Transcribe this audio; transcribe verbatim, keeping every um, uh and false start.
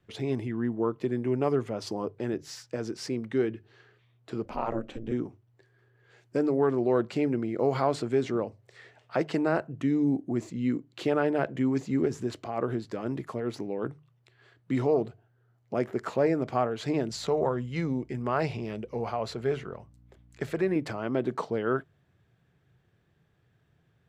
hand, he reworked it into another vessel, and it's as it seemed good to the potter to do. Then the word of the Lord came to me, O house of Israel, I cannot do with you, can I not do with you as this potter has done, declares the Lord? Behold, like the clay in the potter's hand, so are you in my hand, O house of Israel. If at any time I declare